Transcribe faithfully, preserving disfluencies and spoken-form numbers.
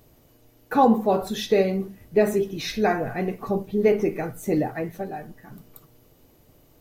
Kaum vorzustellen, dass sich die Schlange eine komplette Gazelle einverleiben kann.